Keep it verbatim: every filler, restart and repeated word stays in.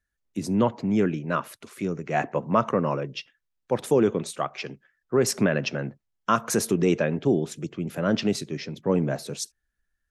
is not nearly enough to fill the gap of macro knowledge, portfolio construction, risk management, access to data and tools between financial institutions, pro-investors,